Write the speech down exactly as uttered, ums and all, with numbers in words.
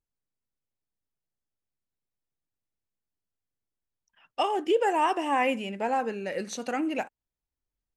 اه دي بلعبها عادي، يعني بلعب ال- الشطرنج لا.